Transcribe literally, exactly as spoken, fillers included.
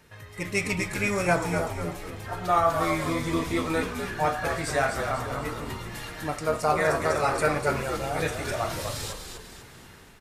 कितने की बिक्री हो जाती है आपको? अपना वही रोजी रोटी अपने पाँच पच्चीस हज़ार से काम कर, मतलब साल भर का खर्चा निकल जाता है।